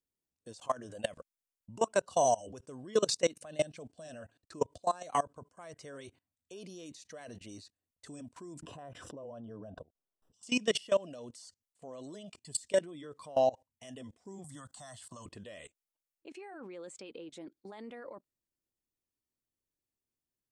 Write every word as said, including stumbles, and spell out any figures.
is harder than ever. Book a call with the Real Estate Financial Planner to apply our proprietary eighty-eight strategies to improve cash flow on your rental. See the show notes for a link to schedule your call and improve your cash flow today. If you're a real estate agent, lender, or